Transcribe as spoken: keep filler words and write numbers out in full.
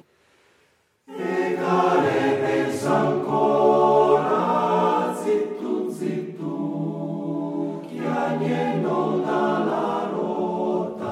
E care pensa ancora, zitto, zitto, chi agnello